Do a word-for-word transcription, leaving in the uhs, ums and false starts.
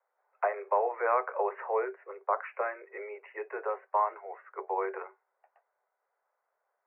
Ein Bauwerk aus Holz und Backstein imitierte das Bahnhofsgebäude.